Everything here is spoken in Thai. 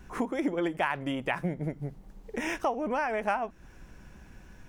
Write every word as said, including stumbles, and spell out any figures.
คุยบริการดีจังขอบคุณมากเลยครับ